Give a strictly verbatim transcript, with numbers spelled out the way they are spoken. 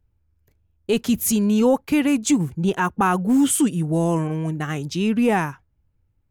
Èkìtì ni ó kéré jù ní apá gúúsù ìwọ̀-oòrùn Nàìjíríà.